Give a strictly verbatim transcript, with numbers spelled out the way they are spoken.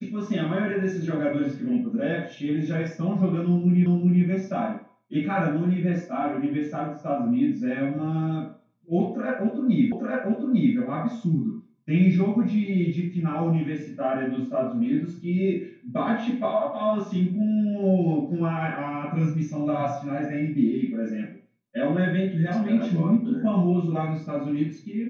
Tipo assim, a maioria desses jogadores que vão pro draft, eles já estão jogando no, no universitário. E, cara, no universitário, o universitário dos Estados Unidos é uma outra, outro nível, outra, outro nível, um absurdo. Tem jogo de, de final universitária dos Estados Unidos que bate pau a pau, assim, com, com a, a transmissão das finais da N B A, por exemplo. É um evento realmente muito famoso lá nos Estados Unidos que